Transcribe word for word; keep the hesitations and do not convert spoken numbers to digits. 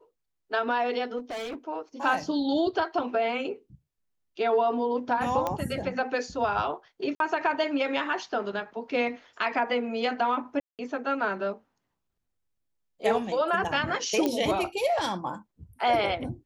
na maioria do tempo. Faço é. luta também, que eu amo lutar, Nossa. é bom ter defesa pessoal. E faço academia me arrastando, né? Porque a academia dá uma preguiça danada. Realmente, eu vou nadar dá. na chuva. Tem gente que ama. É,